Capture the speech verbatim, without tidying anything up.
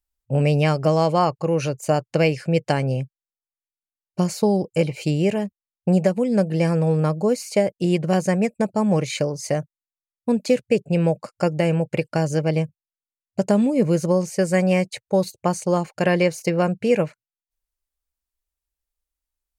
У меня голова кружится от твоих метаний». Посол Эльфиира недовольно глянул на гостя и едва заметно поморщился. Он терпеть не мог, когда ему приказывали. Потому и вызвался занять пост посла в королевстве вампиров.